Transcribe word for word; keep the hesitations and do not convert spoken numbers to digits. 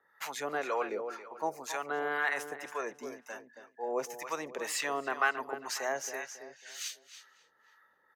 funciona el óleo, o cómo funciona este tipo de tinta, o este tipo de impresión a mano, cómo se hace.